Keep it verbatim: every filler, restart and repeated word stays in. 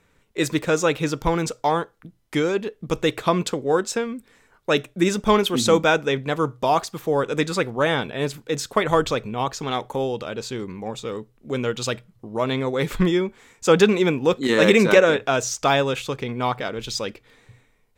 is because, like, his opponents aren't good, but they come towards him. Like, these opponents were mm-hmm. so bad that they've never boxed before that they just, like, ran. And it's it's quite hard to, like, knock someone out cold, I'd assume, more so when they're just, like, running away from you. So it didn't even look... Yeah, like, he didn't exactly. get a, a stylish-looking knockout. It was just, like...